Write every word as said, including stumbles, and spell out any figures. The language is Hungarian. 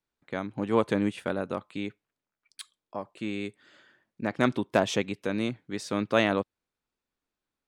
hogy volt olyan ügyfeled, aki, akinek nem tudtál segíteni, viszont ajánlott